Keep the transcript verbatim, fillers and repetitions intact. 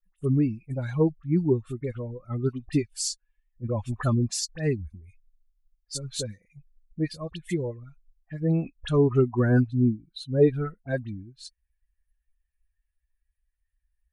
for me, and I hope you will forget all our little tiffs and often come and stay with me." So saying, Miss Altifiorla, having told her grand news, made her adieus,